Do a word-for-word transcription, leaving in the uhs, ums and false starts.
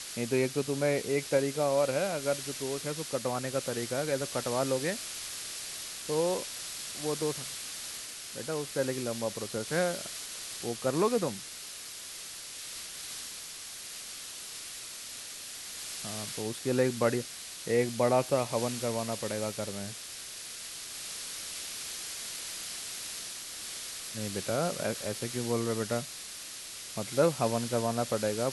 नहीं तो एक तो तुम्हें एक तरीका और है, अगर जो दोष है तो कटवाने का तरीका है, अगर कटवा लोगे तो वो दोष, बेटा उससे लेकिन लंबा प्रोसेस है, वो कर लोगे तुम। हाँ तो उसके लिए एक बड़ी एक बड़ा सा हवन करवाना पड़ेगा घर में। नहीं बेटा ऐ- ऐसे क्यों बोल रहे हो बेटा, मतलब हवन करवाना पड़ेगा।